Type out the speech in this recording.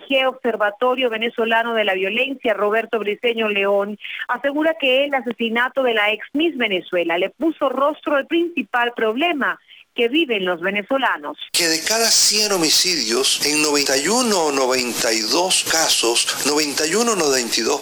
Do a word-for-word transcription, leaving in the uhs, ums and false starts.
G Observatorio Venezolano de la Violencia, Roberto Briceño León, asegura que el asesinato de la ex Miss Venezuela le puso rostro al principal problema que viven los venezolanos. Que de cada cien homicidios, en noventa y uno o noventa y dos casos, noventa y uno o noventa y dos